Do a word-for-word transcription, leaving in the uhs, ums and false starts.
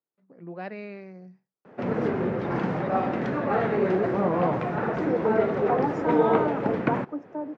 lugares. ¿Cómo se llama el casco histórico?